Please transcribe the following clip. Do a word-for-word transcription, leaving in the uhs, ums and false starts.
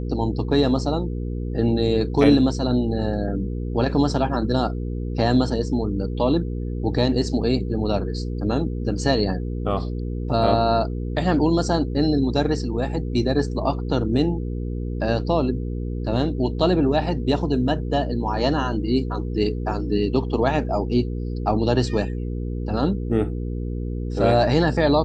منطقيه مثلا ان حلو. كل مثلا آه، ولكن مثلا احنا عندنا كيان مثلا اسمه الطالب، وكيان اسمه ايه المدرس، تمام؟ ده مثال يعني. اه. اه. فاحنا بنقول مثلا ان المدرس الواحد بيدرس لاكتر من آه، طالب، تمام؟ والطالب الواحد بياخد الماده المعينه عند ايه عند عند دكتور واحد او ايه او مدرس واحد، تمام؟ مم. تمام. فهنا في علاقه